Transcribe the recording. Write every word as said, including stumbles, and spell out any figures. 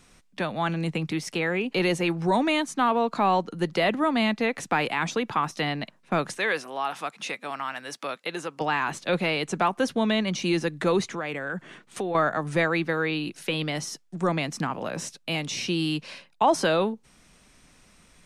don't want anything too scary. It is a romance novel called The Dead Romantics by Ashley Poston. Folks, there is a lot of fucking shit going on in this book. It is a blast. Okay, it's about this woman, and she is a ghostwriter for a very, very famous romance novelist. And she also